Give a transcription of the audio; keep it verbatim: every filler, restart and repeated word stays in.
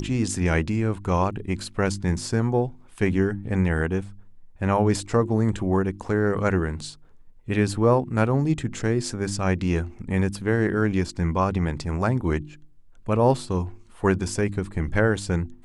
G is the idea of God expressed in symbol, figure, and narrative, and always struggling toward a clearer utterance. It is well not only to trace this idea in its very earliest embodiment in language, but also, for the sake of comparison,